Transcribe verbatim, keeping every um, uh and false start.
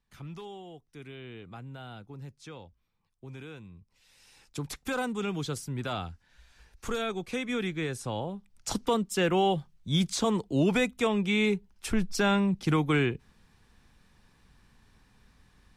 감독들을 만나곤 했죠. 오늘은 좀 특별한 분을 모셨습니다. 프로야구 케이비오 리그에서 첫 번째로 이천오백 경기 출장 기록을